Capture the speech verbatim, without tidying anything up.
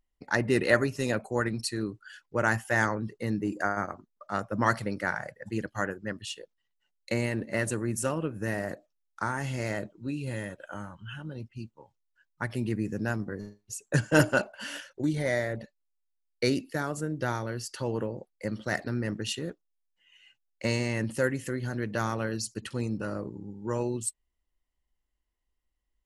I did everything according to what I found in the, um, uh, the marketing guide, being a part of the membership. And as a result of that, I had, we had, um, how many people? I can give you the numbers. We had eight thousand dollars total in platinum membership and three thousand three hundred dollars between the Rose